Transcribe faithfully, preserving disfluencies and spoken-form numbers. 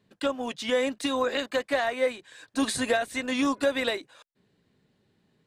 ka muujiyay intii uu xilka ka hayay dugsigaasi New Gabiley